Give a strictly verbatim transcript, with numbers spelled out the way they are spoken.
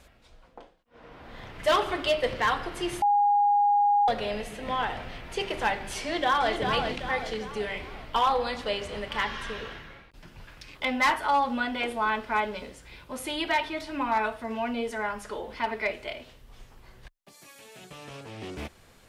Don't forget the faculty game is tomorrow. Tickets are two dollars and make a purchase during all lunch waves in the cafeteria. And that's all of Monday's Lion Pride news. We'll see you back here tomorrow for more news around school. Have a great day.